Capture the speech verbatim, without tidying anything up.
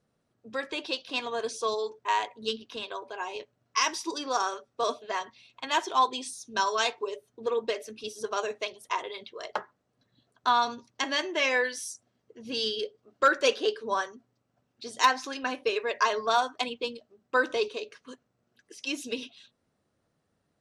birthday cake candle that is sold at Yankee Candle that I absolutely love, both of them. And that's what all these smell like, with little bits and pieces of other things added into it. Um, and then there's the birthday cake one, which is absolutely my favorite. I love anything birthday cake. Excuse me.